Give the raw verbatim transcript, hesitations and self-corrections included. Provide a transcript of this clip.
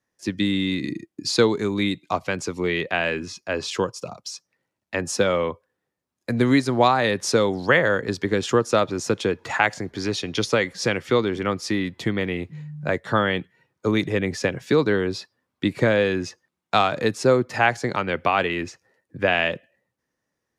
to be so elite offensively as as shortstops. And so, and the reason why it's so rare is because shortstops is such a taxing position. Just like center fielders, you don't see too many like current elite hitting center fielders because uh, it's so taxing on their bodies that